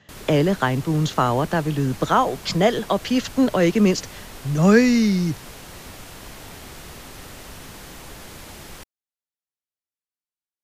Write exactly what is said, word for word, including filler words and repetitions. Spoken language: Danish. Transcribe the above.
Alle regnbuens farver, der vil lyde brag, knald og piften, og ikke mindst nøj.